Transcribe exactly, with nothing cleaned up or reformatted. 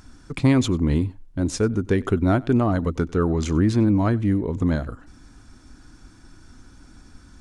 shook hands with me, and said that they could not deny but that there was reason in my view of the matter.